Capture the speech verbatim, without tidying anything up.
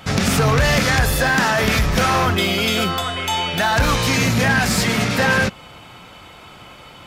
それが最後になる気がした